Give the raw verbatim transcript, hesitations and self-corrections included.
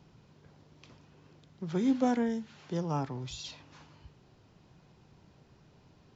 выборы беларусь